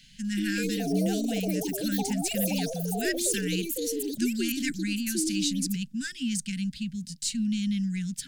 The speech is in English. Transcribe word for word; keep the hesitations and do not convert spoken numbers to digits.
in the habit of knowing that the content's going to be up on the website, the way that radio stations make money is getting people to tune in in real